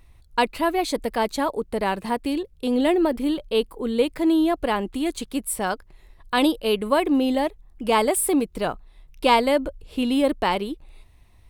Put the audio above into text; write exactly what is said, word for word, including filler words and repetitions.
अठराव्या शतकाच्या उत्तरार्धातील इंग्लंडमधील एक उल्लेखनीय प्रांतीय चिकित्सक आणि एडवर्ड मिलर गॅलसचे मित्र कॅलेब हिलियर पॅरी